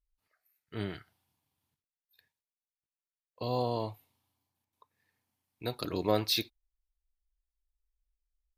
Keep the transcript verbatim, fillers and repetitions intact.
うん。ああ、なんかロマンチック。